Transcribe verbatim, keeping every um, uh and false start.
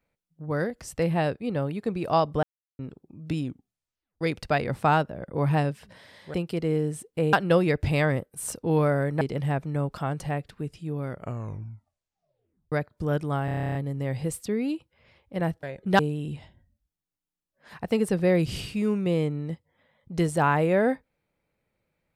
works. They have, you know, you can be all black and be raped by your father, or have, I think it is a not know your parents, or not, and have no contact with your um direct bloodline and their history. And I right. not a, I think it's a very human desire